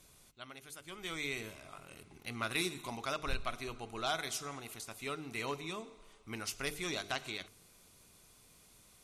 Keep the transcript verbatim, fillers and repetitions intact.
La manifestación de hoy en Madrid, convocada por el Partido Popular, es una manifestación de odio, menosprecio y ataque.